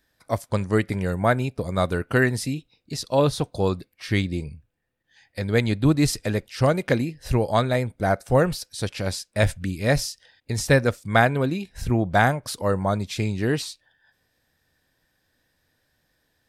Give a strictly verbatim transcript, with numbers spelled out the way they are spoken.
of converting your money to another currency is also called trading. And when you do this electronically through online platforms such as F B S, instead of manually through banks or money changers,